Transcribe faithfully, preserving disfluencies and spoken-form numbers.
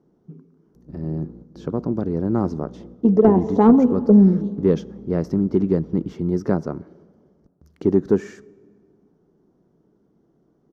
E, trzeba tą barierę nazwać. I gra sam na przykład, wiesz, ja jestem inteligentny i się nie zgadzam. Kiedy ktoś